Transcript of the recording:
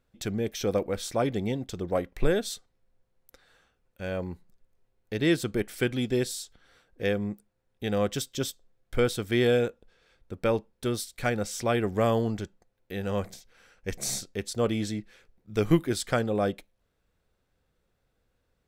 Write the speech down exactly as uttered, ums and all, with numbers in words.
to make sure that we're sliding into the right place. Um, it is a bit fiddly, this. Um, you know, just just persevere. The belt does kind of slide around. It, you know, it's it's it's not easy. The hook is kind of like